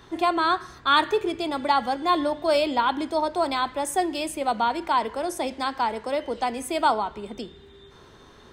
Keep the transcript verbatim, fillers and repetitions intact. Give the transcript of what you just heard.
સંખ્યામાં આર્થિક રીતે નબળા વર્ગના લોકોએ લાભ લીધો હતો અને આ પ્રસંગે સેવાભાવી કાર્યકરો સહિતના કાર્યકરોએ પોતાની સેવાઓ આપી હતી।